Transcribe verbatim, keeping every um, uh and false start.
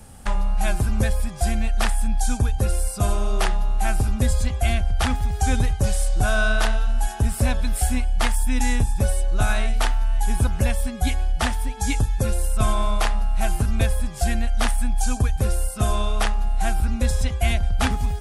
Has a message in it, listen to it. This soul has a mission and will fulfill it. This love is heaven sent, yes it is. This life is a blessing, yet blessing, yet this song has a message in it, listen to it. This soul has a mission and will fulfill it.